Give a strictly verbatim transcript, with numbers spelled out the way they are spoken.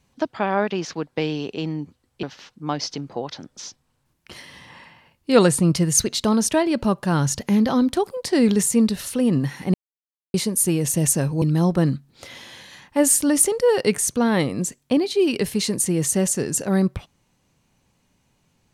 The priorities would be in of most importance. You're listening to the Switched On Australia podcast, and I'm talking to Lucinda Flynn, an efficiency assessor in Melbourne. As Lucinda explains, energy efficiency assessors are employed